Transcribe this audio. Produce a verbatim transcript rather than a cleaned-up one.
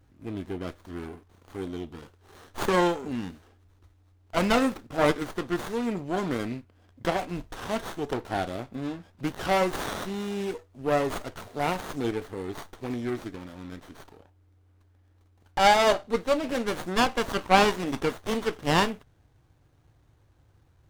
let me go back through for a little bit. So, mm, another part is the Brazilian woman got in touch with Okada mm-hmm. because she was a classmate of hers twenty years ago in elementary school. Uh, but then again, that's not that surprising because in Japan,